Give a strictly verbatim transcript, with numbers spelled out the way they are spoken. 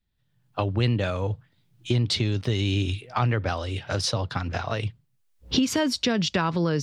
a window into the underbelly of Silicon Valley. He says Judge Davalah's